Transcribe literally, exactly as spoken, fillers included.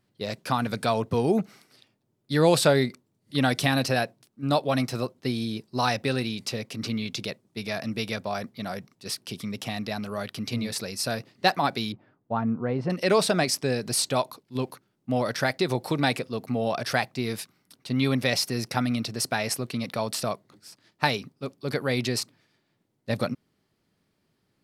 yeah, kind of a gold bull. You're also, you know, counter to that, not wanting to the, the liability to continue to get bigger and bigger by, you know, just kicking the can down the road continuously. So that might be one reason. It also makes the the stock look more attractive, or could make it look more attractive to new investors coming into the space, looking at gold stocks. Hey, look look at Regis. They've got